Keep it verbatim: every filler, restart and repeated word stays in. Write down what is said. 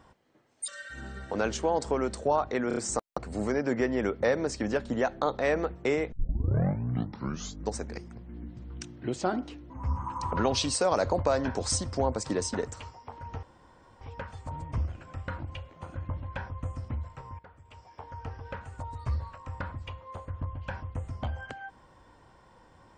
On a le choix entre le trois et le cinq. Vous venez de gagner le M, ce qui veut dire qu'il y a un M et de plus dans cette grille. Le cinq. Blanchisseur à la campagne pour six points parce qu'il a six lettres.